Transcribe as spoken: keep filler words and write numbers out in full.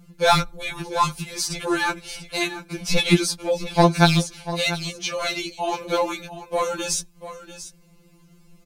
that we would love for you to stick around and continue to support the podcast and enjoy the ongoing bonus bonus